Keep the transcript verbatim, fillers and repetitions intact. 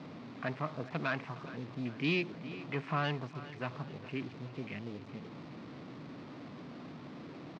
einfach, es hat mir einfach die Idee gefallen, dass ich gesagt habe, okay, ich möchte gerne jetzt hin.